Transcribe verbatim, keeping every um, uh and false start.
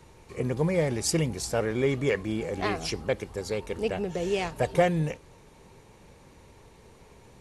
النجوميه السيلينج ستار اللي يبيع بيه آه. شباك التذاكر نجم بياع. فكان